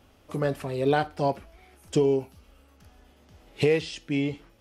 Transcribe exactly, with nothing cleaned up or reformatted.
document from your laptop to H P